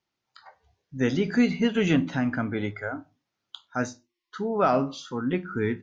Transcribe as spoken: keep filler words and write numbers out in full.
The liquid hydrogen tank umbilical has two valves for liquid